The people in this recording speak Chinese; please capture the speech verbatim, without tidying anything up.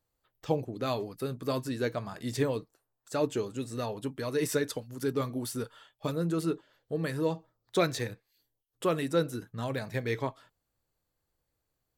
痛苦到我真的不知道自己在干嘛。以前有比较久就知道，我就不要再一直在重复这段故事了。反正就是我每次都赚钱，赚了一阵子，然后两天没矿。